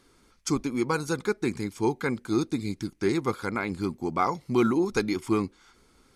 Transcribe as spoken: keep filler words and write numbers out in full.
Chủ tịch Ủy ban nhân dân các tỉnh thành phố căn cứ tình hình thực tế và khả năng ảnh hưởng của bão, mưa lũ tại địa phương,